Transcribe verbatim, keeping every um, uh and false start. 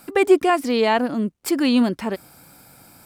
ओरैबायदि गाज्रि आरो ओंथि गैयै मोनथारो।